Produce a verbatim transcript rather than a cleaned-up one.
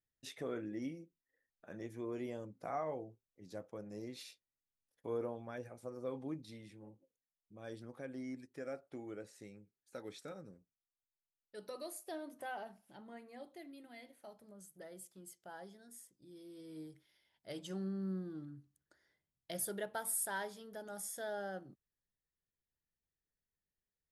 que eu li a nível oriental e japonês foram mais relacionadas ao budismo, mas nunca li literatura, assim. Você tá gostando? Eu tô gostando, tá? Amanhã eu termino ele, faltam umas dez, quinze páginas e é de um é sobre a passagem da nossa